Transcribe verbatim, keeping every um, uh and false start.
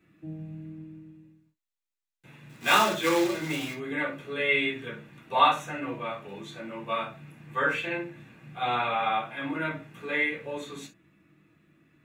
Now Joe and me, we're gonna play the Bossa Nova, Bossa Nova version. Uh, I'm gonna play also